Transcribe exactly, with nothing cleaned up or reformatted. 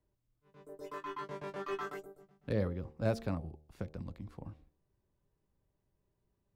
There we go. That's kind of the effect I'm looking for.